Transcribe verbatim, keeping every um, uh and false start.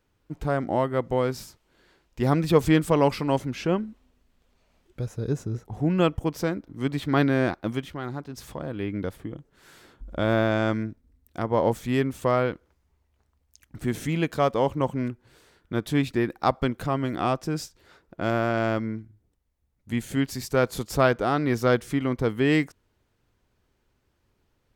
Time Orga Boys, die haben dich auf jeden Fall auch schon auf dem Schirm. Besser ist es. hundert Prozent würde ich meine, würde ich meine Hand ins Feuer legen dafür. Ähm, aber auf jeden Fall für viele gerade auch noch ein, natürlich den Up-and-Coming Artist. Ähm, wie fühlt es sich da zurzeit an? Ihr seid viel unterwegs.